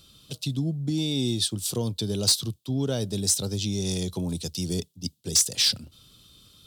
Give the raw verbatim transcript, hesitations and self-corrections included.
certi dubbi sul fronte della struttura e delle strategie comunicative di PlayStation.